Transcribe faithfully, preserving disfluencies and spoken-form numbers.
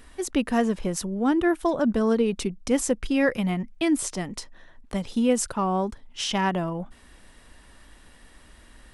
It is because of his wonderful ability to disappear in an instant that he is called Shadow.